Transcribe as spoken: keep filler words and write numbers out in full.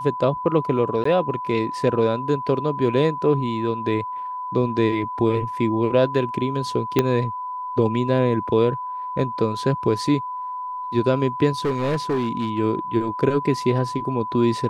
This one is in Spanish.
afectados por lo que los rodea, porque se rodean de entornos violentos y donde, donde pues figuras del crimen son quienes dominan el poder. Entonces, pues sí, yo también pienso en eso y, y yo, yo creo que sí es así como tú dices.